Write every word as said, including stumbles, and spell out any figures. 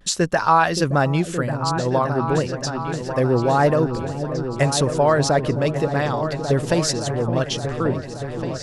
that the eyes of my new friends no longer blinked. They were wide open, and so far as I could make them out, their faces were much improved.